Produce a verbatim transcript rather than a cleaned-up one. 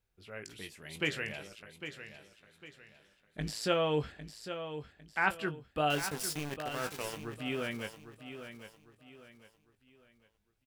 right? Space Ranger. Space Ranger. Yes. That's right. Space Ranger. Yes. That's right. Space Ranger. And so, and so, and so after Buzz after has seen the commercial revealing that, revealing that, revealing that, revealing that.